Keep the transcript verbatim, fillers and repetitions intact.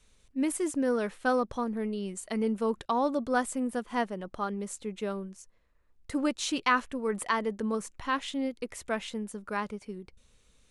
Missus Miller fell upon her knees and invoked all the blessings of heaven upon Mister Jones, to which she afterwards added the most passionate expressions of gratitude.